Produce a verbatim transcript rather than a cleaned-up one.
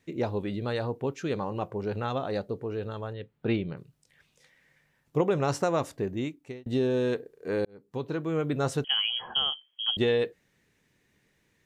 Ja ho vidím a ja ho počujem a on ma požehnáva a ja to požehnávanie príjmem. Problém nastáva vtedy, keď e, potrebujeme byť na svete, kde